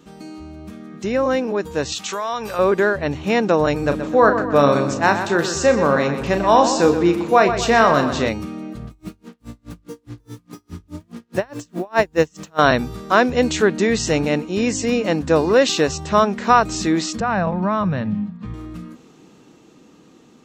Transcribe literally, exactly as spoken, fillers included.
Dealing with the strong odor and handling the pork bones after simmering can also be quite challenging. That's why this time, I'm introducing an easy and delicious tonkatsu-style ramen.